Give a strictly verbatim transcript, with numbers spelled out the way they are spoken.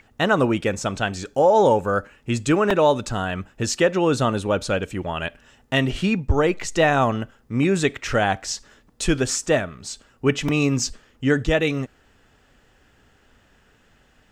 And on the weekend, sometimes he's all over. He's doing it all the time. His schedule is on his website if you want it. And he breaks down music tracks to the stems, which means you're getting